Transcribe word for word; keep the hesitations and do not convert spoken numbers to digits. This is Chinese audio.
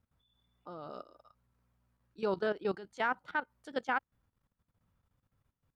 呃，有的有个家，他这个家